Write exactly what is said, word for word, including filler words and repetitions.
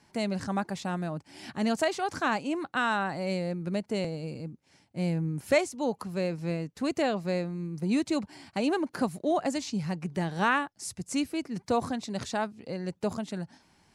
מלחמה קשה מאוד. אני רוצה לשאול אותך, האם באמת פייסבוק וטוויטר ויוטיוב, האם הם קבעו איזושהי הגדרה ספציפית לתוכן שנחשב לתוכן של